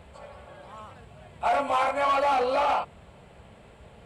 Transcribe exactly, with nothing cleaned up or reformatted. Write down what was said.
अरे मारने वाला अल्लाह